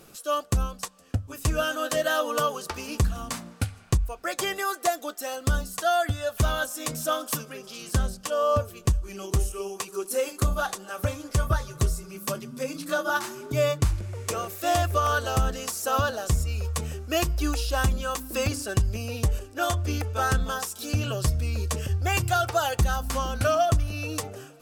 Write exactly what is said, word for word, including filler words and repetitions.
Storm comes, with you I know that I will always be calm. For breaking news, then go tell my story. If I sing songs to bring Jesus glory, we no go slow, we go take over in a Range Rover. You go see me for the page cover, yeah. Your favor, Lord, is all I see. Make you shine your face on me. No be by my skill or speed. Make Albarca follow me.